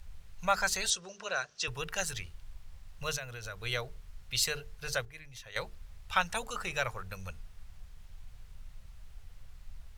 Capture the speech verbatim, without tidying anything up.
माखासे सुबुंफोरा जोबोद गाज्रि। मोजां रोजाबैयाव बिसोर रोजाबगिरिनि सायाव फान्थाव गोखै गारहरदोंमोन।